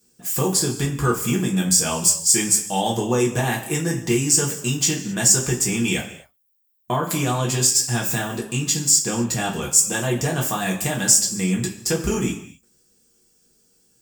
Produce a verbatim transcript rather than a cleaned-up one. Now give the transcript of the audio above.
Folks have been perfuming themselves since all the way back in the days of ancient Mesopotamia. Archaeologists have found ancient stone tablets that identify a chemist named Taputi.